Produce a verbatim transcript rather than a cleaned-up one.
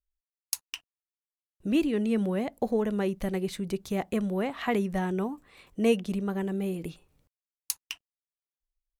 Mirioni ĩmwe ũhũre maita na gĩcunjĩ kĩa ĩmwe harĩ ithano nĩ ngiri magana merĩ.